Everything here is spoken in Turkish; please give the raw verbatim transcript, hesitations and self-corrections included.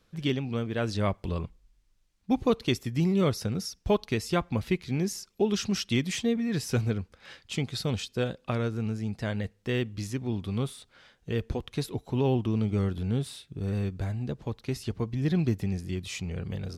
Hadi gelin buna biraz cevap bulalım. Bu podcast'i dinliyorsanız podcast yapma fikriniz oluşmuş diye düşünebiliriz sanırım. Çünkü sonuçta aradığınız internette bizi buldunuz, podcast okulu olduğunu gördünüz ve ben de podcast yapabilirim dediniz diye düşünüyorum en azından.